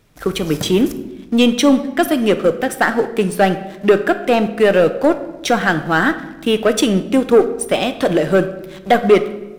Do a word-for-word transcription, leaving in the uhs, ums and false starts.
hai không một chín, nhìn chung các doanh nghiệp hợp tác xã hộ kinh doanh được cấp tem quy rờ code cho hàng hóa thì quá trình tiêu thụ sẽ thuận lợi hơn. Đặc biệt,